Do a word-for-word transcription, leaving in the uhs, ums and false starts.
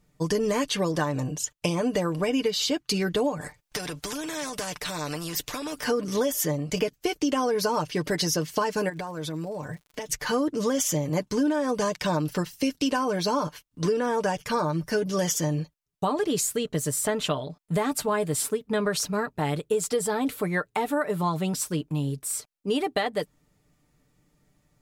and natural diamonds, and they're ready to ship to your door. Go to Blue Nile dot com and use promo code LISTEN to get fifty dollars off your purchase of five hundred dollars or more. That's code LISTEN at Blue Nile dot com for fifty dollars off. Blue Nile dot com, code LISTEN. Quality sleep is essential. That's why the Sleep Number Smart Bed is designed for your ever-evolving sleep needs. Need a bed that